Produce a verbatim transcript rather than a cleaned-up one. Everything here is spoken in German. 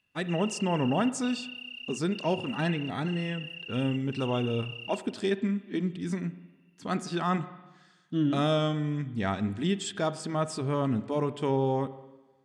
Seit neunzehnhundertneunundneunzig sind auch in einigen Anime äh, mittlerweile aufgetreten in diesen zwanzig Jahren. Mhm. Ähm, ja, in Bleach gab es die mal zu hören, in Boruto,